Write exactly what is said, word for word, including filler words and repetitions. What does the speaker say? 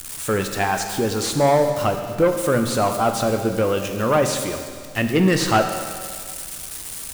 For his task, he has a small hut built for himself outside of the village in a rice field. And in this hut,